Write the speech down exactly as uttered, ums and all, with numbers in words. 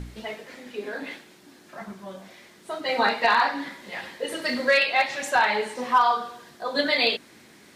type of computer, probably something like that. Yeah. This is a great exercise to help eliminate